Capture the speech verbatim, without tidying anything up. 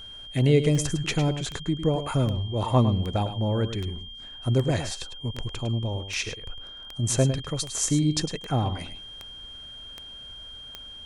Any against whom charges could be brought home were hung without more ado, and the rest were put on board ship and sent across the sea to the army.